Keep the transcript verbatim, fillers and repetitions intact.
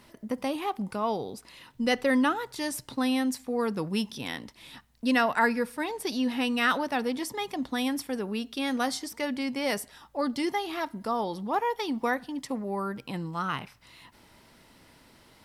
that they have goals, that they're not just plans for the weekend. You know, are your friends that you hang out with, are they just making plans for the weekend? Let's just go do this. Or do they have goals? What are they working toward in life?